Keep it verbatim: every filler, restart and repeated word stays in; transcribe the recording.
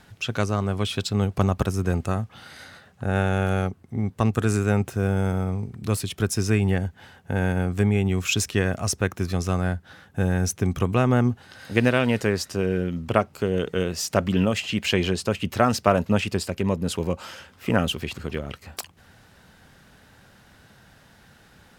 przekazane w oświadczeniu pana prezydenta. Pan prezydent dosyć precyzyjnie wymienił wszystkie aspekty związane z tym problemem. Generalnie to jest brak stabilności, przejrzystości, transparentności. To jest takie modne słowo finansów, jeśli chodzi o Arkę.